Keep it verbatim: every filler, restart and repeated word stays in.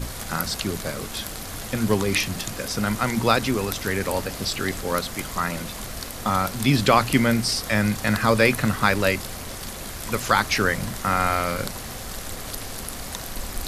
ask you about in relation to this. And I'm, I'm glad you illustrated all the history for us behind uh, these documents and, and how they can highlight the fracturing uh,